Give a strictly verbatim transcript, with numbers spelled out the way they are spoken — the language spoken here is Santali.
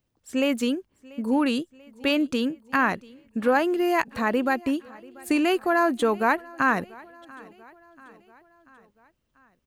ᱥᱞᱮᱡᱤᱝ, ᱜᱷᱩᱲᱤ, ᱯᱮᱱᱴᱤᱝ ᱟᱨ ᱰᱨᱚᱭᱤᱝ ᱨᱮᱭᱟᱜ ᱛᱷᱟᱹᱨᱤ ᱵᱟᱹᱴᱤ, ᱥᱤᱞᱟᱹᱭ ᱠᱚᱨᱟᱣ ᱡᱚᱜᱟᱲ ᱟᱨ